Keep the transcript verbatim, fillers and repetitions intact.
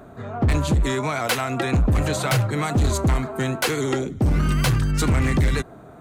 N G A, why I landing? On the side, we might just camping, yeah. So many girls.